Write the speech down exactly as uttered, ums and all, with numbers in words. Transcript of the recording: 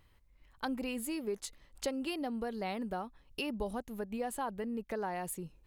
ਅੰਗਰੇਜ਼ੀ ਵਿਚ ਚੰਗੇ ਨੰਬਰ ਲੈਣ ਦਾ ਇਹ ਬਹੁਤ ਵਧੀਆ ਸਾਧਨ ਨਿਕਲ ਆਇਆ ਸੀ.